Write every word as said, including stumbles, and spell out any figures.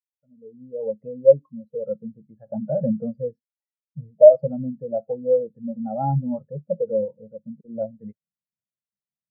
melodía o aquella, y con eso de repente empieza a cantar. Entonces necesitaba solamente el apoyo de tener una banda, una orquesta, pero de repente la inteligencia.